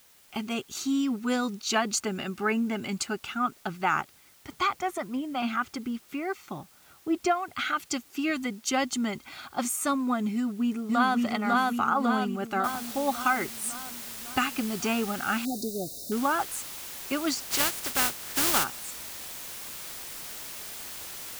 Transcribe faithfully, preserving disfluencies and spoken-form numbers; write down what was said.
and that he will judge them and bring them into account of that. But that doesn't mean they have to be fearful. We don't have to fear the judgment of someone who we love who we and love, are following love, with our love, whole hearts. Love, Back in the day when I had to wear culottes, it was just about culottes.